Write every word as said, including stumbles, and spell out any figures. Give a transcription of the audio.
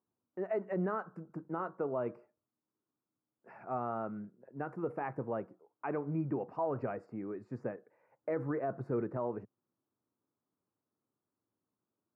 and, and not not the like, um, not to the fact of like I don't need to apologize to you. It's just that every episode of television